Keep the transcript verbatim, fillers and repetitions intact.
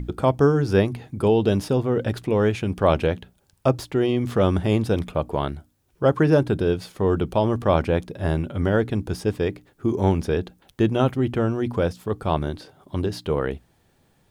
The copper, zinc, gold and silver exploration project upstream from Haines and Klukwan. Representatives for the Palmer Project and American Pacific, who owns it, did not return requests for comment on this story.